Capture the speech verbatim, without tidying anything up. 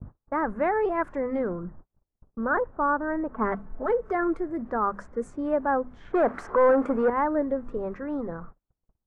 That very afternoon, my father and the cat went down to the docks to see about ships going to the island of Tangerina.